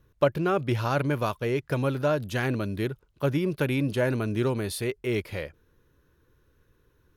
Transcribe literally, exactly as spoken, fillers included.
پٹنہ، بہار میں واقع کملدہ جین مندر قدیم ترین جین مندروں میں سے ایک ہے۔